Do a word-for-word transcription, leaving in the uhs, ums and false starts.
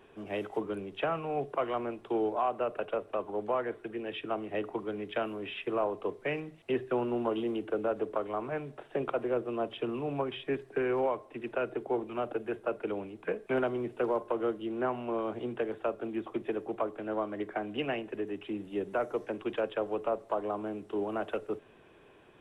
Mihail Cogălnicianu. Parlamentul a dat această aprobare să vină și la Mihail Cogălnicianu și la Otopeni. Este un număr limită dat de Parlament, se încadrează în acel număr și este o activitate coordonată de Statele Unite. Noi la Ministerul Apărării ne-am interesat în discuțiile cu partenerul american dinainte de decizie dacă pentru ceea ce a votat Parlamentul în această